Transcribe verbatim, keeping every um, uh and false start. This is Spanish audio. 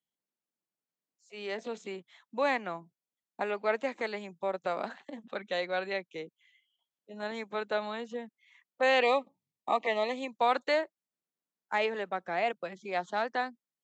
Sí, eso sí. Bueno, a los guardias que les importa, ¿va? Porque hay guardias que, que no les importa mucho. Pero, aunque no les importe, a ellos les va a caer, pues si asaltan.